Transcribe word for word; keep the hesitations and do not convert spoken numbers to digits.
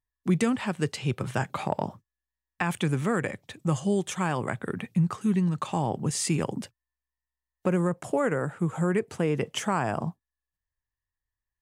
We don't have the tape of that call. After the verdict, the whole trial record, including the call, was sealed. But a reporter who heard it played at trial